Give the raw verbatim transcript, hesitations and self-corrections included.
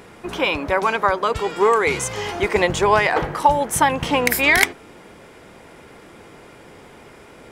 King, they're one of our local breweries. You can enjoy a cold Sun King beer